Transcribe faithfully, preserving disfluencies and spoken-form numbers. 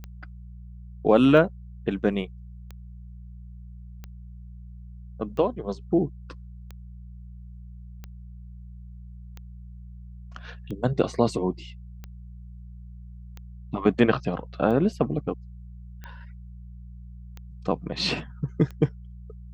ولا البانيه؟ الضاني مظبوط. المندي اصلها سعودي. طب اديني اختيارات، أنا لسه بقول لك. طب ماشي.